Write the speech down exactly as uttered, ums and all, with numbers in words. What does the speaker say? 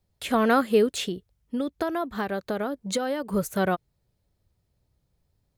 କ୍ଷଣ ହେଉଛି ନୂତନ ଭାରତର ଜୟଘୋଷର ।